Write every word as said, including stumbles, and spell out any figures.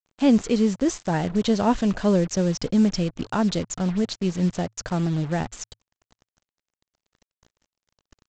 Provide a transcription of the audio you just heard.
Hence it is this side which is often colored so as to imitate the objects on which these insects commonly rest.